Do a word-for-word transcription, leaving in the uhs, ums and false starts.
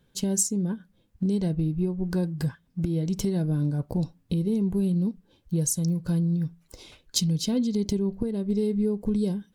kyasima n'eraba eby'obugagga bye yali terabangako era embwa eno yasanyuka nnyo. Kino kyagireetera okwerabira ebyokulya